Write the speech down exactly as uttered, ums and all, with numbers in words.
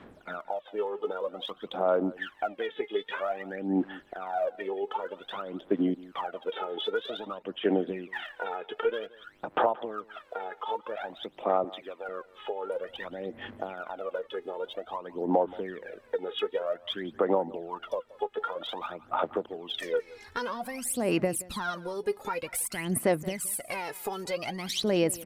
uh, of the urban elements of the town, and basically tying in uh, the old part of the town to the new part of the town. So this is an opportunity uh, to put a, a proper, uh, comprehensive plan together for Letterkenny, uh, and I would like to acknowledge my colleague Owen Murphy in this regard to bring on board what, what the Council have, have proposed here. And obviously this plan will be quite extensive. This uh, funding initially is